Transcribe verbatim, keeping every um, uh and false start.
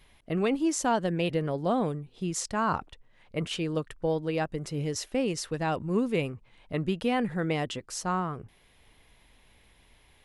And when he saw the maiden alone, he stopped, and she looked boldly up into his face without moving, and began her magic song.